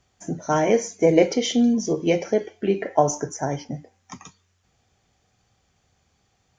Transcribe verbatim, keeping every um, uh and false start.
Preis der Lettischen Sowjetrepublik ausgezeichnet.